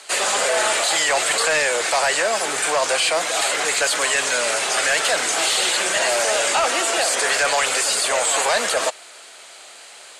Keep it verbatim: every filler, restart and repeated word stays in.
qui amputerait euh, par ailleurs le pouvoir d'achat des classes moyennes euh, américaines. Euh, c'est évidemment une décision souveraine qui appartient